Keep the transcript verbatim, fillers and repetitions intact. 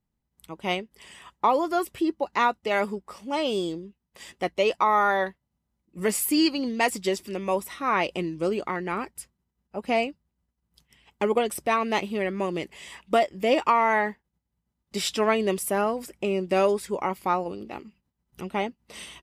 Okay? All of those people out there who claim that they are receiving messages from the Most High and really are not, okay? And we're going to expound that here in a moment. But they are destroying themselves and those who are following them, okay?